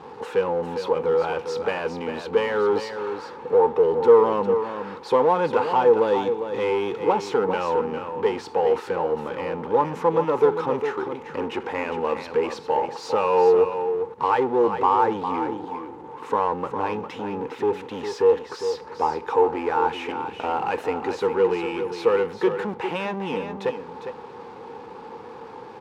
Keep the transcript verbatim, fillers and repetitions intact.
films, whether that's Bad News Bears or Bull Durham. So I wanted to highlight a lesser-known baseball film, and one from another country, and Japan loves baseball. So I Will Buy You, from nineteen fifty-six by Kobayashi, uh, I think is a really sort of good companion to